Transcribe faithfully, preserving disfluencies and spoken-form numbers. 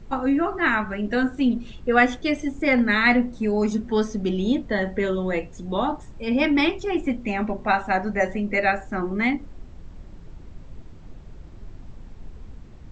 eu jogava. Então, assim, eu acho que esse cenário que hoje possibilita pelo Xbox eh, remete a esse tempo passado dessa interação, né?